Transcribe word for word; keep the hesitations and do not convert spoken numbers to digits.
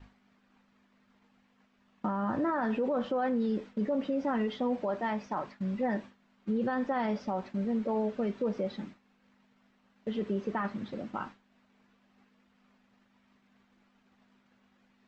啊，那如果说你你更偏向于生活在小城镇，你一般在小城镇都会做些什么？就是比起大城市的话。